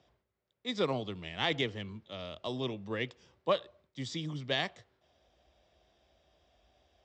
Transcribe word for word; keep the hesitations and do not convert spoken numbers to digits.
He's an older man. I give him uh, a little break. But do you see who's back?